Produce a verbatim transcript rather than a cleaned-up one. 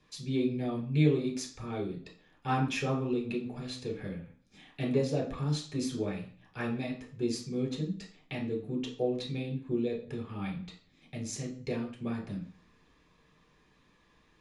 being now nearly expired, I'm traveling in quest of her. And as I passed this way, I met this merchant and the good old man who left behind, and sat down by them.